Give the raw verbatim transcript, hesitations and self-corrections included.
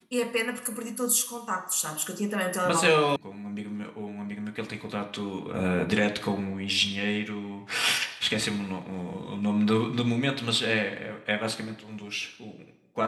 E é pena porque eu perdi todos os contactos, sabes? Que eu tinha também um Mas telemóvel. eu, um amigo meu, um amigo meu que ele tem contato ah, direto com o engenheiro, esqueci-me o, no- o- o nome do, do momento, mas é, é, é basicamente um dos, o-